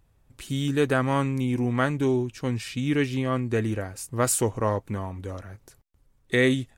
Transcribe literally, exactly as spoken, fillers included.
پیل دمان نیرومند و چون شیر ژیان دلیر است و سهراب نام دارد. ای